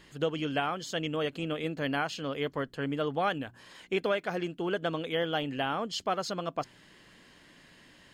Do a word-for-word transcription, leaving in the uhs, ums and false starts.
F W Lounge sa Ninoy Aquino International Airport Terminal one. Ito ay kahalintulad ng mga airline lounge para sa mga pas-